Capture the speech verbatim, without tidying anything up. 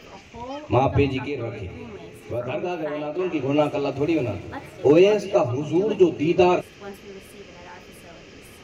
माफी जी के रखे वधारदा के बना तो उनकी गुनाह कल्ला थोड़ी बना ओएस का हुजूर जो दीदार